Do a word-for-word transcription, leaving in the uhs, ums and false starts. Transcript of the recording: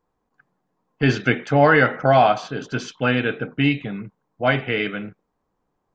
His Victoria Cross is displayed at the Beacon, Whitehaven.